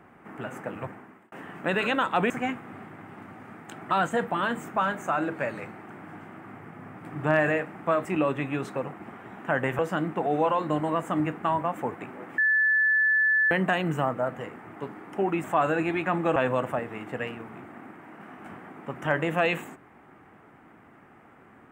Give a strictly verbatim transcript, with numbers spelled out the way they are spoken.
Plus कर लो। मैं देखें ना अभी आज से पाँच पाँच साल पहले धैर्य लॉजिक यूज़ करो थर्टी परसेंट तो ओवरऑल दोनों का सम कितना होगा फोर्टी। सेवन टाइम ज़्यादा थे तो थोड़ी फादर की भी कम करो, फाइव और फाइव एज रही होगी तो थर्टी फाइव